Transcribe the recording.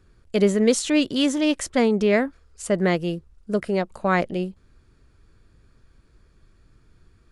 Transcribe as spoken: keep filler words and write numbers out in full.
"It is a mystery easily explained, dear," said Maggie, looking up quietly.